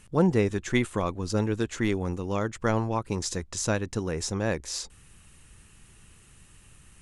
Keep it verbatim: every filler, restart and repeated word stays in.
One day the tree frog was under the tree when the large brown walking stick decided to lay some eggs.